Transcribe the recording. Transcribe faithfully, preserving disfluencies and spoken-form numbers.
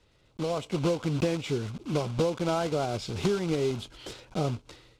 lost a broken denture, broken eyeglasses, hearing aids. Um,